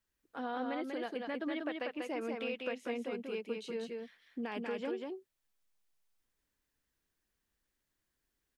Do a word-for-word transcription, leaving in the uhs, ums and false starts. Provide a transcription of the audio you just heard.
अ, मैंने सुना, इतना तो मुझे पता है कि सेवेंटी एट परसेंट होती है कुछ नाइट्रोजन।